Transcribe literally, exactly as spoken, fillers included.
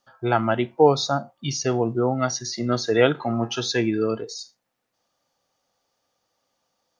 la mariposa y se volvió un asesino serial con muchos seguidores.